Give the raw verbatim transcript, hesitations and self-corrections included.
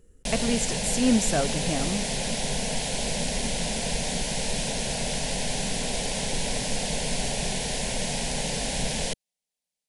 At least it seemed so to him.